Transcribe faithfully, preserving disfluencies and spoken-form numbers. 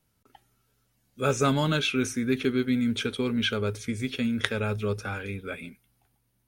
و زمانش رسیده که ببینیم چطور میشود فیزیک این خرد را تغییر دهیم.